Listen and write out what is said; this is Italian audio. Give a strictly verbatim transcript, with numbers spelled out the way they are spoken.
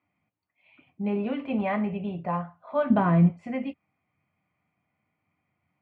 Negli ultimi anni di vita, Holbein si dedicò